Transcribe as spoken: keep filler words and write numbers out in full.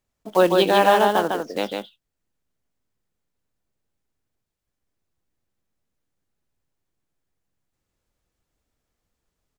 poder llegar al atardecer.